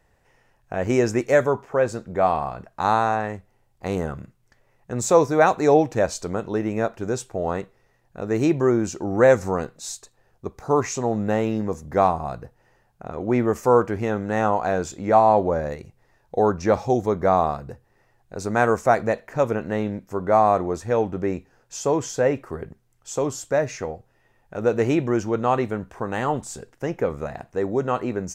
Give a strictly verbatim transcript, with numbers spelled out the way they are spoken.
Uh, he is the ever-present God. I am. And so throughout the Old Testament, leading up to this point, uh, the Hebrews reverenced the personal name of God. Uh, we refer to Him now as Yahweh or Jehovah God. As a matter of fact, that covenant name for God was held to be so sacred, so special, uh, that the Hebrews would not even pronounce it. Think of that. They would not even